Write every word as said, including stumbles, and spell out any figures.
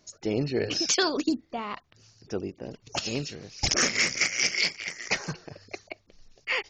It's dangerous. Delete that. Delete that. It's dangerous.